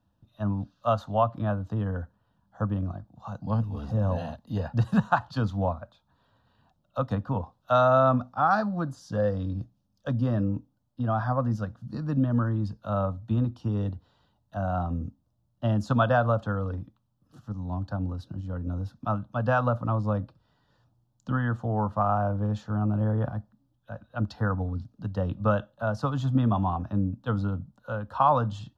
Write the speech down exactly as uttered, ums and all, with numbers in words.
and us walking out of the theater, her being like, what, what the was hell that? Yeah. did I just watch? Okay, cool. Um, I would say, again, you know, I have all these like vivid memories of being a kid. Um, and so my dad left early. For the long-time listeners, you already know this. My, my dad left when I was like three or four or five-ish, around that area. I, I, I'm terrible with the date. But uh, so it was just me and my mom. And there was a, a college